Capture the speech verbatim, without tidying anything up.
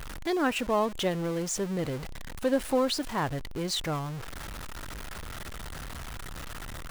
and Archibald generally submitted, for the force of habit is strong.